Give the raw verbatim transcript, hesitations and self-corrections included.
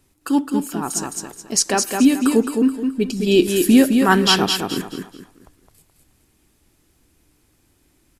Gruppenphase. Es gab vier Gruppen mit je vier Mannschaften.